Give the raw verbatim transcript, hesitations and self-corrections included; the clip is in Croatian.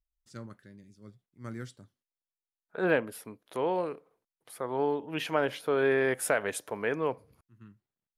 Se oma krenja, izvoli. Ima li još šta? Ne, mislim, to... Sad, više manje što je Xaj već spomenuo. Mm-hmm.